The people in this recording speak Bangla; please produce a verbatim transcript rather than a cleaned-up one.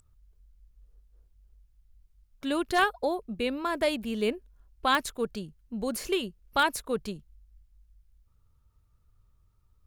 ক্লূটা ও বেম্মাদাই দিলেন পাঁচ কোটি, বুঝলি, পাঁচ কোটি।